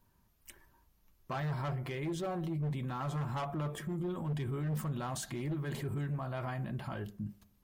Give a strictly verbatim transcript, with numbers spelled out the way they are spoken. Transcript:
Bei Hargeisa liegen die Nasa-Hablood-Hügel und die Höhlen von Lars Geel, welche Höhlenmalereien enthalten.